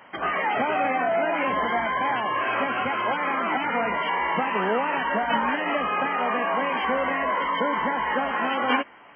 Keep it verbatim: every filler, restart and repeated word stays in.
Totally oblivious to that foul. Just kept right on battling. But what a tremendous battle between two men who just don't know the